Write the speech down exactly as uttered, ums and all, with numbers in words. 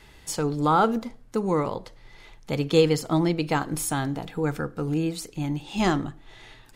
so loved the world that he gave his only begotten Son, that whoever believes in him